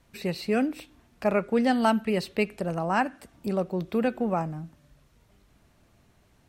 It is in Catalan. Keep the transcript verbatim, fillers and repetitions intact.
associacions que recullen l'ampli espectre de l'art i la cultura cubana.